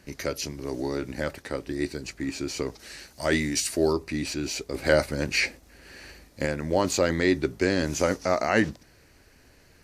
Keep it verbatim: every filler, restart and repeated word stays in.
It cuts into the wood and have to cut the eighth inch pieces. So I used four pieces of half inch. And once I made the bends, I, I, I